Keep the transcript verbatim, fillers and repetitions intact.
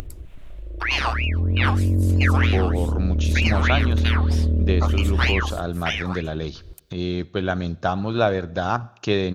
por muchísimos años de estos grupos al margen de la ley. Eh, pues lamentamos la verdad que